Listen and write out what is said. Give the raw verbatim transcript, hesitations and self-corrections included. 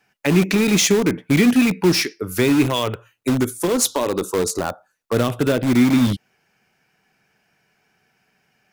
And he clearly showed it. He didn't really push very hard in the first part of the first lap, but after that, he really